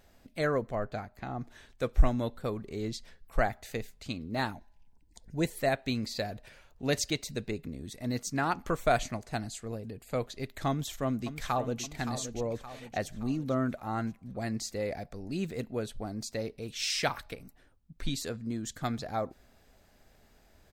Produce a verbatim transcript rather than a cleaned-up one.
aeropart dot com. The promo code is cracked fifteen. Now, with that being said, let's get to the big news, and it's not professional tennis related, folks. It comes from the comes college from tennis college, world, college, as college. we learned on Wednesday. I believe it was Wednesday. A shocking piece of news comes out.